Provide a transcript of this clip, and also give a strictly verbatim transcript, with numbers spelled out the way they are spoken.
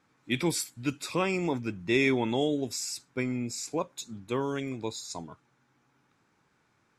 It was the time of the day when all of Spain slept during the summer.